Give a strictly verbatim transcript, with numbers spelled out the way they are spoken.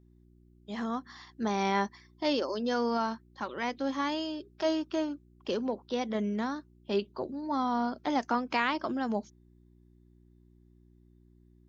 Vậy hả? Mà thí dụ như ờ, thật ra tôi thấy cái cái kiểu một gia đình đó thì cũng uh, ấy là con cái cũng là một